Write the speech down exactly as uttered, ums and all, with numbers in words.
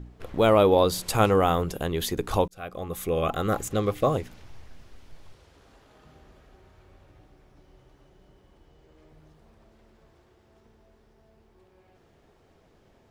where I was, turn around, and you'll see the cog tag on the floor, and that's number five.